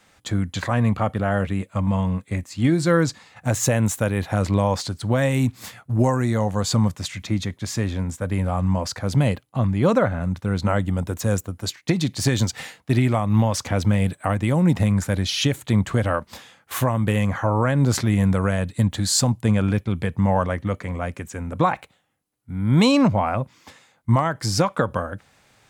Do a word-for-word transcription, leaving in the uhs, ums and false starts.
to declining popularity among its users, a sense that it has lost its way, worry over some of the strategic decisions that Elon Musk has made. On the other hand, there is an argument that says that the strategic decisions that Elon Musk has made are the only things that is shifting Twitter from being horrendously in the red into something a little bit more like looking like it's in the black. Meanwhile, Mark Zuckerberg